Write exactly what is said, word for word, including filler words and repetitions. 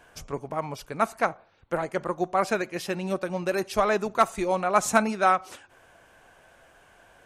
Nos preocupamos que nazca, pero hay que preocuparse de que ese niño tenga un derecho a la educación, a la sanidad,